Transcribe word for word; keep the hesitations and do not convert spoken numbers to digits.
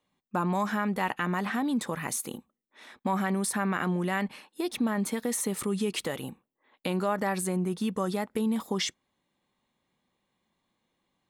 و ما هم در عمل همینطور هستیم. ما هنوز هم معمولاً یک منطق صفر و یک داریم. انگار در زندگی باید بین خوش